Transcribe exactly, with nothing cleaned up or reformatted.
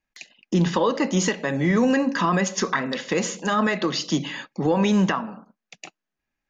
Infolge dieser Bemühungen kam es zu einer Festnahme durch die Guomindang.